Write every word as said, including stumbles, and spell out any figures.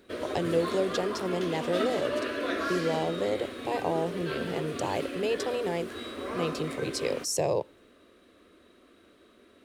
A nobler gentleman never lived, beloved by all who knew him, died May twenty-ninth, nineteen forty-two. So